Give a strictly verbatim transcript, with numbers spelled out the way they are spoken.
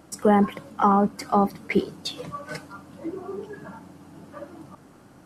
scrambled out of the pit.